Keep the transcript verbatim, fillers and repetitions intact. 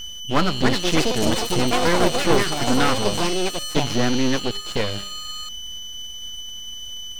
One of these chieftains came fairly close to the Nautilus, examining it with care.